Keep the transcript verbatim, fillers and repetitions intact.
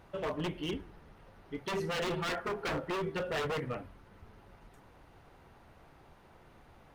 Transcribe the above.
public key, it is very hard to compute the private one.